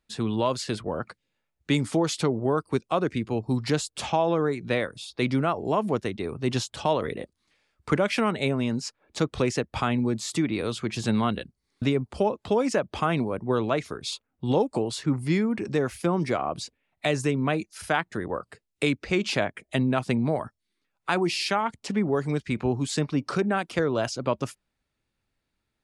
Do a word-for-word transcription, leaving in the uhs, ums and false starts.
who loves his work, being forced to work with other people who just tolerate theirs. They do not love what they do. They just tolerate it. Production on Aliens took place at Pinewood Studios, which is in London. The employees at Pinewood were lifers, locals who viewed their film jobs as they might factory work, a paycheck and nothing more. I was shocked to be working with people who simply could not care less about the